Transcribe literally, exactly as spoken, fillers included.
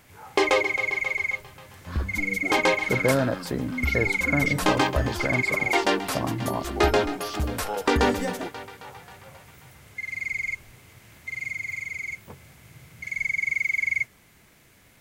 The baronetcy is currently held by his grandson, John Mott.